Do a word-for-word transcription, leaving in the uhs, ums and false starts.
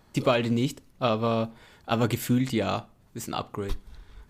die Baldi nicht, aber, aber gefühlt ja, ist ein Upgrade.